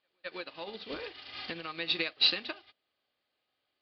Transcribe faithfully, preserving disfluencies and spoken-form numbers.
Where the holes were, and then I measured out the centre.